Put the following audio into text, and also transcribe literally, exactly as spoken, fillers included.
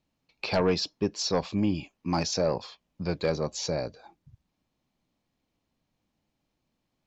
Carries bits of me, myself, the desert said.